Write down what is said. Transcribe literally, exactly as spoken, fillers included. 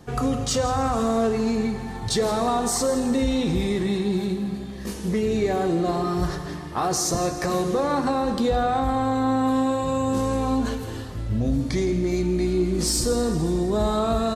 Ku cari jalan sendiri, biarlah asal kau bahagia. Mungkin ini semua